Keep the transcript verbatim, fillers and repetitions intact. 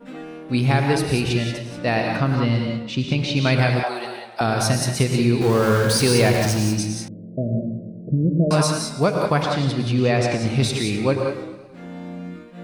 We have this patient that comes in, she thinks she might have a gluten uh, sensitivity or celiac disease. Can you tell us, what questions would you ask in the history? What